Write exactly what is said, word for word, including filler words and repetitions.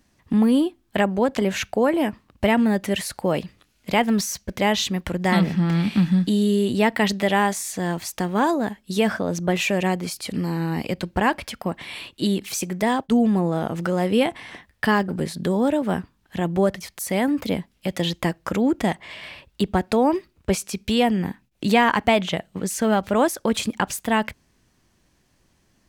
Мы работали в школе прямо на Тверской, рядом с Патриаршими прудами. Uh-huh, uh-huh. И я каждый раз вставала, ехала с большой радостью на эту практику и всегда думала в голове, как бы здорово работать в центре, это же так круто. И потом постепенно, я, опять же, свой вопрос очень абстрактный.